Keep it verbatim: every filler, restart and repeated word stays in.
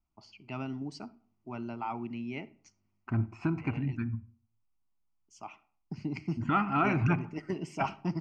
مصر، جبل موسى ولا العوينيات؟ كانت سانت آه، كاترين ال- تقريبا. صح. صح؟ اه. هي كانت صح.